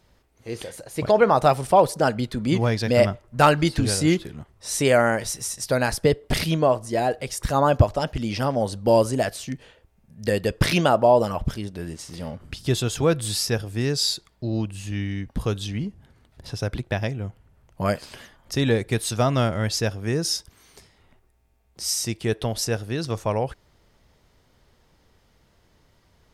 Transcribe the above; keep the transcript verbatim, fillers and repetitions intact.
Et ça, ça, c'est ouais. complémentaire. Il faut le faire aussi dans le B deux B. Ouais, mais dans le B deux C, c'est un, c'est, c'est un aspect primordial, extrêmement important. Puis les gens vont se baser là-dessus de, de prime abord dans leur prise de décision. Puis que ce soit du service ou du produit, ça s'applique pareil, là. Ouais. Tu sais, le, que tu vendes un, un service, c'est que ton service va falloir